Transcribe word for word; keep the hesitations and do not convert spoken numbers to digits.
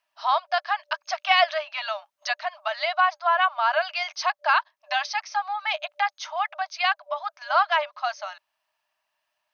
हम तखन अकचकायल रहि गेलहुँ जखन बल्लेबाज द्वारा मारल गेल छक्का दर्शक समूहमे एकटा छोट बचियाक बहुत लग आबि खसल।